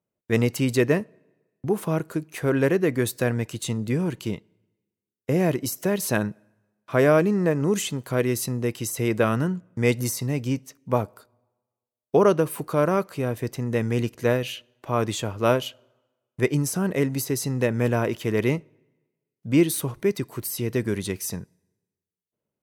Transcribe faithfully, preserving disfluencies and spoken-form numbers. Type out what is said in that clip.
Ve neticede bu farkı körlere de göstermek için diyor ki, eğer istersen hayalinle Nurşin karyesindeki Seyda'nın meclisine git bak. Orada fukara kıyafetinde melikler, padişahlar ve insan elbisesinde melaikeleri bir sohbeti kutsiyede göreceksin.